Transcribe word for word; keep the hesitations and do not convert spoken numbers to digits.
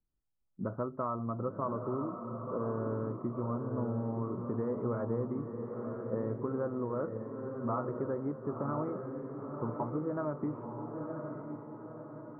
دخلت على المدرسة على طول. كي جي واحد وابتدائي واعدادي، آه، كل ده اللغات. بعد كده جيت في ثانوي. في محافظتي هنا مفيش